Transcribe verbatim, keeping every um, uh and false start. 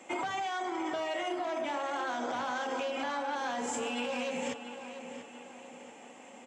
पैगंबर को या खाके नवासी